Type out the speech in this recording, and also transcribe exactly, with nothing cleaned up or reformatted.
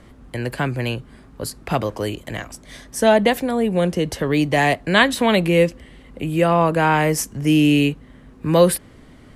in the company was publicly announced. So I definitely wanted to read that. And I just want to give y'all guys the most